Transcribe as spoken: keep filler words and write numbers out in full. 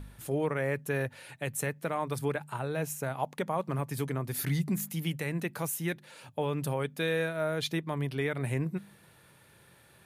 Vorräte et cetera. Und das wurde alles äh, abgebaut. Man hat die sogenannte Friedensdividende kassiert und heute äh, steht man mit leeren Händen.